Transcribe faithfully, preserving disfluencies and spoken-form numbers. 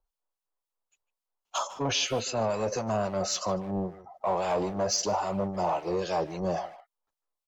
خوش به سعادت مهناز خانوم. آقا علی مثل همون مردای قدیمه.